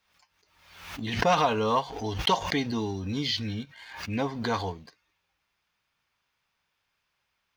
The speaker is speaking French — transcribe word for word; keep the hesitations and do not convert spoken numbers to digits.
Il part alors au Torpedo Nijni Novgorod.